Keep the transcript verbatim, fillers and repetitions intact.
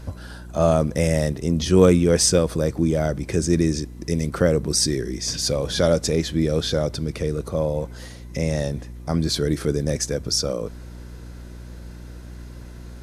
um, and enjoy yourself like we are, because it is an incredible series. So shout out to H B O, shout out to Michaela Coel, and I'm just ready for the next episode.